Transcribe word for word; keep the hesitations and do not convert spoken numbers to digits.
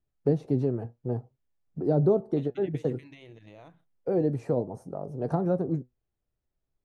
Beş gece mi? Ne? Ya dört gece, Beş öyle gece bir beş şey. gün değildir ya. Öyle bir şey olması lazım. Ya kanka zaten